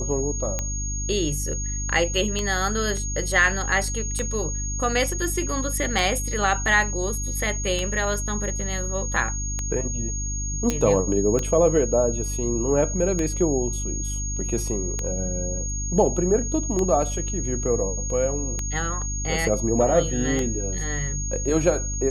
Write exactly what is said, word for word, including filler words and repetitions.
vão lutar. Isso. Aí terminando, já no, acho que, tipo, começo do segundo semestre, lá pra agosto, setembro, elas estão pretendendo voltar. Entendi. Então, Entendeu? amiga, eu vou te falar a verdade, assim, não é a primeira vez que eu ouço isso. Porque, assim, é... bom, primeiro que todo mundo acha que vir pra Europa é um, É, um- vai é ser as mil sonho, né? maravilhas. É. Eu já,